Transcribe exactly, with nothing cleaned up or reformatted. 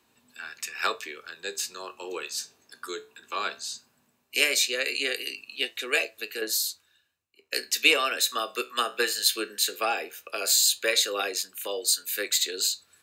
uh, to help you, and that's not always a good advice. Yes, you're, you're, you're correct, because uh, to be honest, my, my business wouldn't survive. I specialise in faults and fixtures.